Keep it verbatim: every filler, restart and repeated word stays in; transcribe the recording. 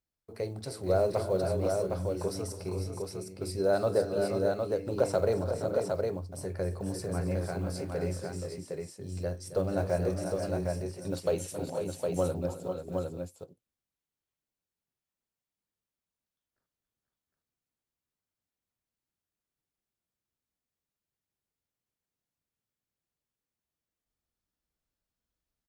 Porque hay muchas jugadas bajo las jugadas, bajo cosas que, cosas que los ciudadanos de a pie, ciudadanos de a pie nunca sabremos, nunca sabremos acerca de cómo se manejan los intereses, los intereses y las toman las grandes, toman las grandes en los países como en los países como los nuestros, como los nuestros.